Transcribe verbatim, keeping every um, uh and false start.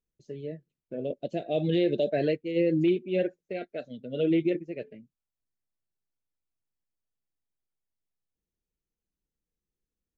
सही है। चलो अच्छा, अब मुझे ये बताओ पहले कि लीप ईयर से आप क्या समझते हो, मतलब लीप ईयर किसे कहते हैं?